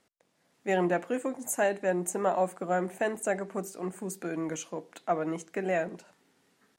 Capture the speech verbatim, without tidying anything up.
Während der Prüfungszeit werden Zimmer aufgeräumt, Fenster geputzt und Fußböden geschrubbt, aber nicht gelernt.